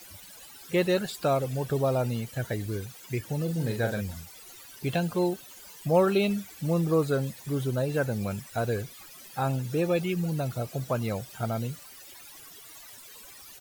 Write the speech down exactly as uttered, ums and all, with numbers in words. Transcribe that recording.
गेदेर स्टार मधुबालानि थाखायबो बेखौनो बुंनाय जादोंमोन। बिथांखौ मर्लिन मुनरोजों रुजुनाय जादोंमोन आरो आं बेबायदि मुंदांखा कम्पानियाव थानानै